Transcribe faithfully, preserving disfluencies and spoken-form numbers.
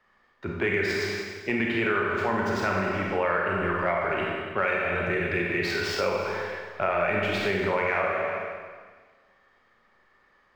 the biggest indicator of performance is how many people are in your property, right, on a day-to-day basis. So uh, interesting going out